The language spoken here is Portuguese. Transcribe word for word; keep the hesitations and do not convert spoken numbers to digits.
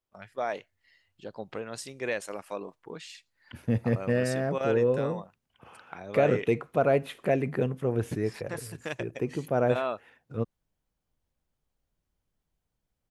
Nós vai. Já comprei nosso ingresso. Ela falou, poxa, ela, vamos É, embora então, pô. mano. Aí Cara, eu vai. tenho que parar de ficar ligando pra você, cara. Você tem que parar. Não,